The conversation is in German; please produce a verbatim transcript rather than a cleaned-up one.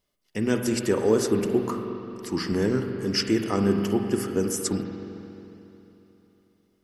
Ändert sich der äußere Druck zu schnell, entsteht eine Druckdifferenz zum